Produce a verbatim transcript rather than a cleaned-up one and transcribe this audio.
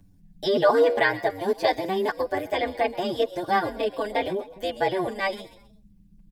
ఈ లోయ ప్రాంతంలో చదునైన ఉపరితలం కంటే ఎత్తుగా ఉండే కొండలు, దిబ్బలు ఉన్నాయి.